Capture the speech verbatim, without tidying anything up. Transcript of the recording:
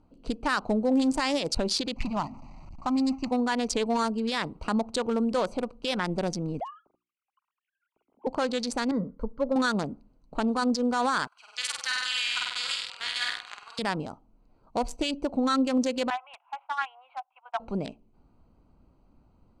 기타 공공행사에 절실히 필요한 커뮤니티 공간을 제공하기 위한 다목적 룸도 새롭게 만들어집니다. 포컬 주지사는 북부공항은 관광 증가와 경제성장의 이라며 업스테이트 공항 경제 개발 및 활성화 이니셔티브 덕분에